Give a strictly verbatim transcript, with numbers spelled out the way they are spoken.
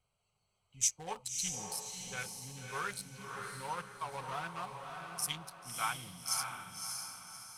Die Sportteams der University of North Carolina sind die Lions.